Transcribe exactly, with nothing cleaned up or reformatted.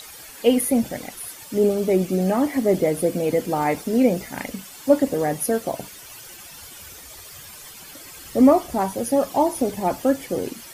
Asynchronous, meaning they do not have a designated live meeting time. Look at the red circle. Remote classes are also taught virtually,